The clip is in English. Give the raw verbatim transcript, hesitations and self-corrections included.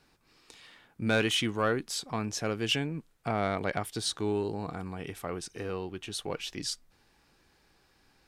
Murder, She Wrote on television, uh, like after school, and like if I was ill, we'd just watch these